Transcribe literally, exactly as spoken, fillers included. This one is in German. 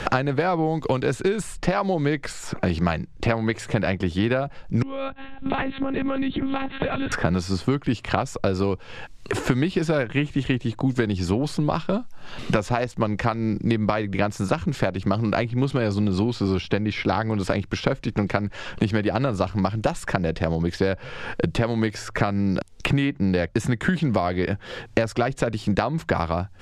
eine Werbung und es ist Thermomix. Ich meine, Thermomix kennt eigentlich jeder, nur weiß man immer nicht, was der alles kann. Das ist wirklich krass. Also für mich ist er richtig, richtig gut, wenn ich Soßen mache. Das heißt, man kann nebenbei die ganzen Sachen fertig machen und eigentlich muss man ja so eine Soße so ständig schlagen und ist eigentlich beschäftigt und kann nicht mehr die anderen Sachen machen. Das kann der Thermomix. Der Thermomix kann kneten, der ist eine Küchenwaage, er ist gleichzeitig ein Dampfgarer.